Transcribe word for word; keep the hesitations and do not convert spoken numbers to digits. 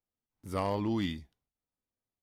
Zalui